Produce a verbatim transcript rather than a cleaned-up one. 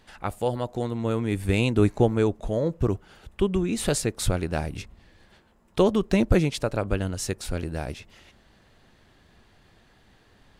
a forma como eu me vendo e como eu compro, tudo isso é sexualidade. Todo o tempo a gente está trabalhando a sexualidade.